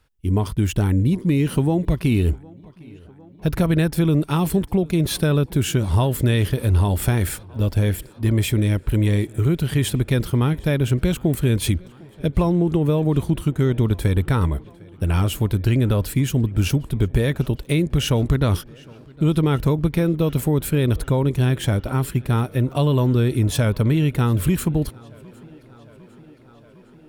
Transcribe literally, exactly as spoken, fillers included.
Je mag dus daar niet meer gewoon parkeren. Het kabinet wil een avondklok instellen tussen half negen en half vijf. Dat heeft demissionair premier Rutte gisteren bekendgemaakt tijdens een persconferentie. Het plan moet nog wel worden goedgekeurd door de Tweede Kamer. Daarnaast wordt het dringende advies om het bezoek te beperken tot één persoon per dag. Rutte maakt ook bekend dat er voor het Verenigd Koninkrijk, Zuid-Afrika en alle landen in Zuid-Amerika een vliegverbod